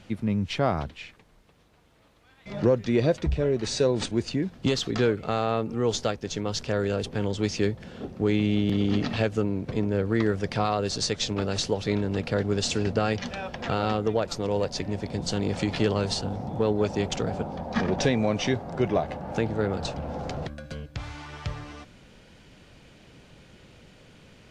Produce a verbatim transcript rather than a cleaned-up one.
evening charge. Rod, do you have to carry the cells with you? Yes, we do. Um, the rules state that you must carry those panels with you. We have them in the rear of the car. There's a section where they slot in and they're carried with us through the day. Uh, the weight's not all that significant, it's only a few kilos, so well worth the extra effort. Well, the team wants you. Good luck. Thank you very much.